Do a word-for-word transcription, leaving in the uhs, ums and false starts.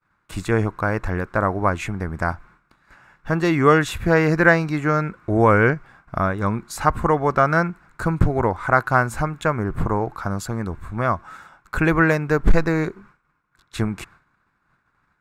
기저효과에 달렸다라고 봐주시면 됩니다. 현재 유월 씨피아이 헤드라인 기준 오월 어, 사 퍼센트보다는 큰 폭으로 하락한 삼 점 일 퍼센트 가능성이 높으며 클리블랜드 페드 지금